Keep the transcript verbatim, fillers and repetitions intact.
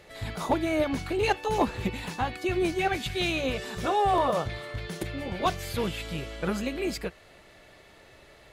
Худеем к лету, активнее, девочки! Ну, вот сучки, разлеглись как...